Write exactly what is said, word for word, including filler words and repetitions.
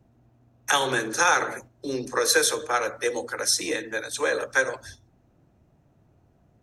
aumentar un proceso para democracia en Venezuela, pero